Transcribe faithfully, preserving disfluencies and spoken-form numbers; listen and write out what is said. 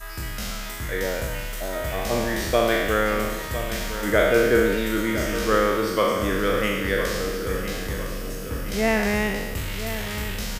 I got uh, hungry stomach, bro. We got W W E releases, bro. This is about to be a real hangry episode. Yeah, man.